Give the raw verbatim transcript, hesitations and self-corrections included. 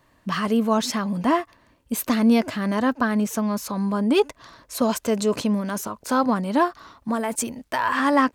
भारी वर्षा हुँदा स्थानीय खाना र पानीसँग सम्बन्धित स्वास्थ्य जोखिम हुन सक्छ भनेर मलाई चिन्ता लाग्छ।